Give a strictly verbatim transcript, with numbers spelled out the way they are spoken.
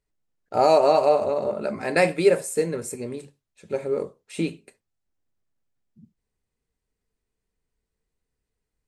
اه اه اه اه لا، مع انها كبيره في السن بس جميله، شكلها حلو قوي، شيك.